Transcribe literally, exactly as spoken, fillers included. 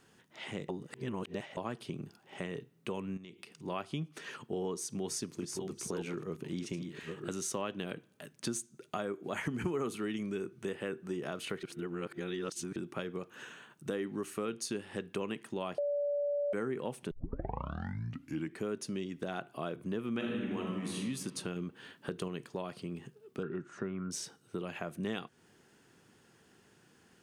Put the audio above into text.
you know, liking, hedonic liking, or more simply called the pleasure of eating. As a side note, just I, I remember when I was reading the the the abstract of the the paper, they referred to hedonic liking very often. It occurred to me that I've never met anyone who's used the term hedonic liking, but it seems that I have now.